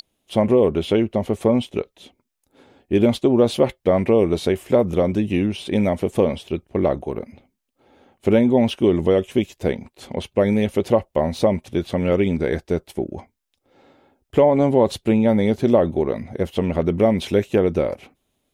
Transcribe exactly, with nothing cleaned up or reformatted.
som rörde sig utanför fönstret. I den stora svärtan rörde sig fladdrande ljus innanför fönstret på laggården. För en gångs skull var jag kvicktänkt och sprang ner för trappan samtidigt som jag ringde ett ett två. Planen var att springa ner till laggården eftersom jag hade brandsläckare där.